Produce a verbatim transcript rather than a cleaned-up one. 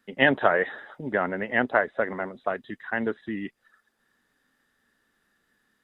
the anti-gun and the anti-Second Amendment side to kind of see